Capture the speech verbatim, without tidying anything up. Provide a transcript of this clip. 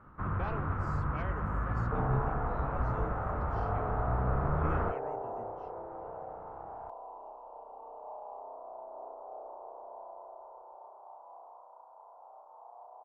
battle inspired a fresco in the Palazzo Vecchio, Leonardo da Vinci.